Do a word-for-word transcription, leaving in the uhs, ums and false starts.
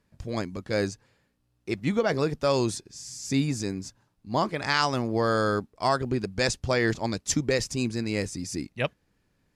point because if you go back and look at those seasons, Monk and Allen were arguably the best players on the two best teams in the S E C. Yep.